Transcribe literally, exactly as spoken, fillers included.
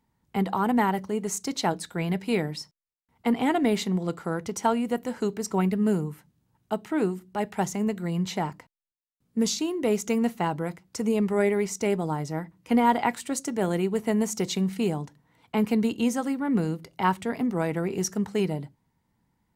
and automatically the Stitch Out screen appears. An animation will occur to tell you that the hoop is going to move. Approve by pressing the green check. Machine basting the fabric to the embroidery stabilizer can add extra stability within the stitching field and can be easily removed after embroidery is completed.